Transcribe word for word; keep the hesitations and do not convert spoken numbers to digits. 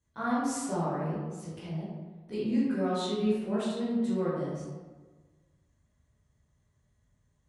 I'm sorry, said Kenneth, that you girls should be forced to endure this.